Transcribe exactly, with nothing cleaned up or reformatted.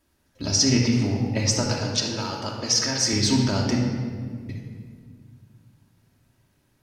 La serie tivù è stata cancellata per scarsi risultati.